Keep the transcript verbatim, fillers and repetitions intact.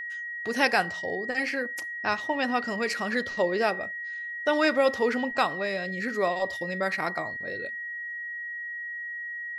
不太敢投，但是啊，后面的话可能会尝试投一下吧。但我也不知道投什么岗位啊。你是主要投那边啥岗位的？